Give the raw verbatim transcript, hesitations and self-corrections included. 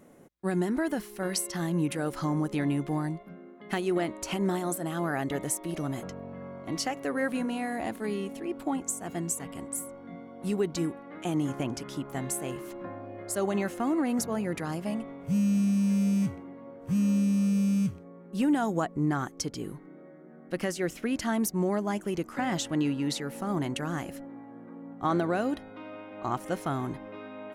Remember the first time you drove home with your newborn? How you went ten miles an hour under the speed limit and checked the rearview mirror every three point seven seconds. You would do anything to keep them safe. So when your phone rings while you're driving, you know what not to do, because you're three times more likely to crash when you use your phone and drive. On the road, off the phone.